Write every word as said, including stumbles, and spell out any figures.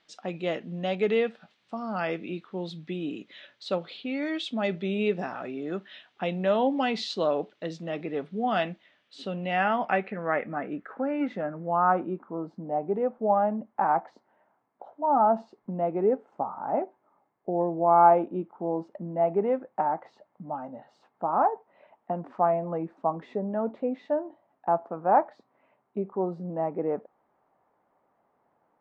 I get negative five equals b. So here's my b value. I know my slope is negative one, so now I can write my equation, y equals negative one x plus negative five, or y equals negative x minus five. And finally, function notation, f of x equals negative